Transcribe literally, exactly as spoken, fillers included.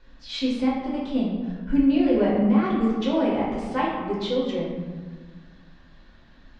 She sent for the king, who nearly went mad with joy at the sight of the children.